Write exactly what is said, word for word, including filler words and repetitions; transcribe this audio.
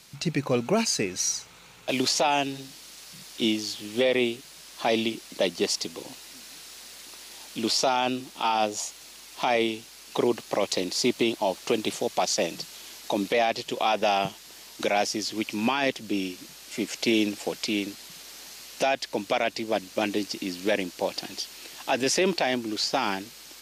typical grasses. Lucerne is very highly digestible. Lucerne has high crude protein, sipping of twenty-four percent, compared to other grasses which might be fifteen, fourteen. That comparative advantage is very important. At the same time, Lucerne